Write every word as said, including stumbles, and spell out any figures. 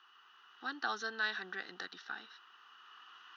one thousand nine hundred and thirty five